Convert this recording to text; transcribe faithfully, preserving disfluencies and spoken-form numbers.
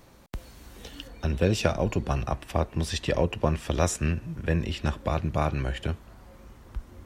An welcher Autobahnabfahrt muss ich die Autobahn verlassen, wenn ich nach Baden-Baden möchte?